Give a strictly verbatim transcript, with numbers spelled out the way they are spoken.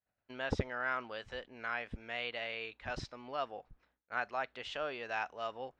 messing around with it, and I've made a custom level. And I'd like to show you that level